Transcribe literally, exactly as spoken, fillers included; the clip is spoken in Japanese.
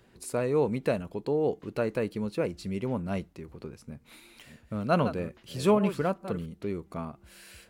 伝えようみたいなことを歌いたい気持ちはいちミリもないっていうことですね。なので非常にフラットにというか、